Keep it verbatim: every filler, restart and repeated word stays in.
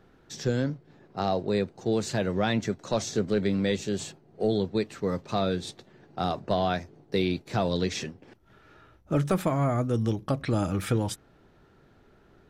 Term, uh, we of course had a range of cost of living measures, all of which were opposed uh, by the coalition. ارتفع عدد القتلى الفلسطينيين